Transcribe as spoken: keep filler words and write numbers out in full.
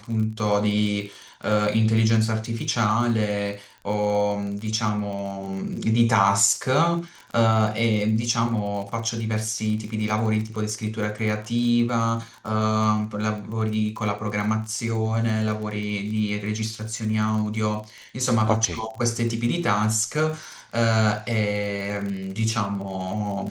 appunto di eh, intelligenza artificiale o diciamo di task eh, e diciamo faccio diversi tipi di lavori tipo di scrittura creativa, eh, lavori con la programmazione, lavori di registrazioni audio, insomma Ok. faccio questi tipi di task eh, e mm, diciamo